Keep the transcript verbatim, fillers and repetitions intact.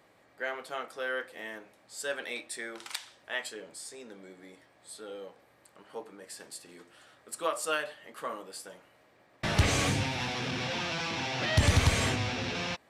Grammaton Cleric and seven eight two. I actually haven't seen the movie, so I hope it makes sense to you. Let's go outside and chrono this thing.